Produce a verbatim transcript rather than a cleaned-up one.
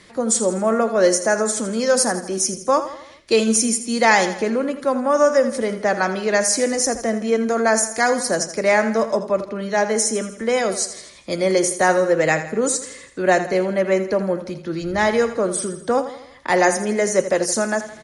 con su homólogo de Estados Unidos, anticipó que insistirá en que el único modo de enfrentar la migración es atendiendo las causas, creando oportunidades y empleos. En el estado de Veracruz, durante un evento multitudinario, consultó a las miles de personas